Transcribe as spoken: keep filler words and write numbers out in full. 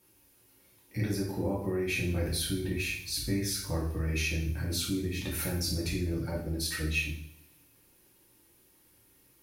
It is a cooperation by the Swedish Space Corporation and Swedish Defence Materiel Administration.